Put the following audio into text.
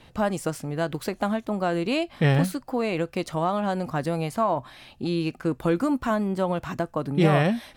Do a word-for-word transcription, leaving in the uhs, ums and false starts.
비판이 있었습니다. 녹색당 활동가들이 예. 포스코에 이렇게 저항을 하는 과정에서 이 그 벌금 판정을 받았거든요. 예.